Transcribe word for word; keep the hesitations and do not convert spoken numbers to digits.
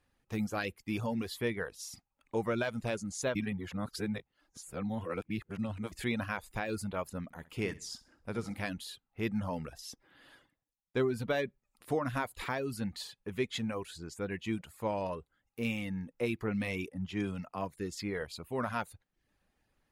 things like the homeless figures. Over eleven thousand seven hundred three and a half thousand of them are kids. That doesn't count hidden homeless. There was about four and a half thousand eviction notices that are due to fall in April, May and June of this year. So four and a half